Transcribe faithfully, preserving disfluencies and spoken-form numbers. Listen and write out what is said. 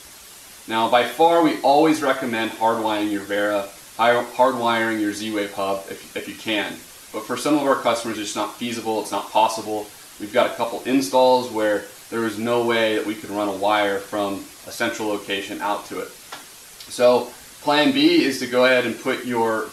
Now, by far, we always recommend hardwiring your Vera, hardwiring your Z-Wave hub if, if you can. But for some of our customers, it's not feasible, it's not possible. We've got a couple installs where there is no way that we could run a wire from a central location out to it. So plan B is to go ahead and put your